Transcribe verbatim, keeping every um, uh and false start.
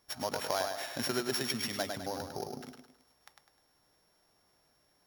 modify it, and so the decisions you make are more important.